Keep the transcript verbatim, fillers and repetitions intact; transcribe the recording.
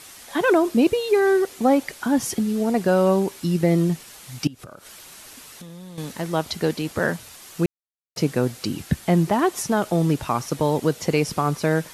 I don't know, maybe you're like us and you want to go even deeper. Mm, I'd love to go deeper. We need to go deep. And that's not only possible with today's sponsor,